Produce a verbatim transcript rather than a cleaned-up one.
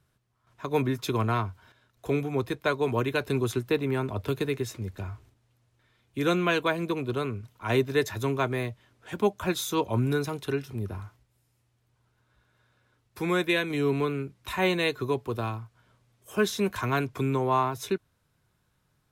하고 밀치거나 공부 못했다고 머리 같은 곳을 때리면 어떻게 되겠습니까? 이런 말과 행동들은 아이들의 자존감에 회복할 수 없는 상처를 줍니다. 부모에 대한 미움은 타인의 그것보다 훨씬 강한 분노와 슬픔,